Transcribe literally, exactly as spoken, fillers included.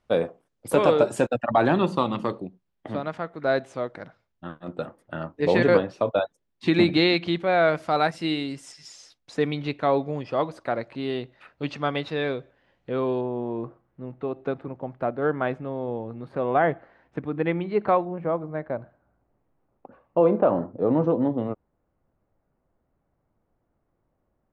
É. Você tá, tá- Pô, você tá trabalhando ou só na facu? só na faculdade só, cara. Ah, tá. Ah, Deixa bom eu demais, saudade. te liguei aqui pra falar se, se você me indicar alguns jogos, cara, que ultimamente eu, eu não tô tanto no computador, mas no, no celular. Você poderia me indicar alguns jogos, né, cara? Ou então, eu não, jo- não,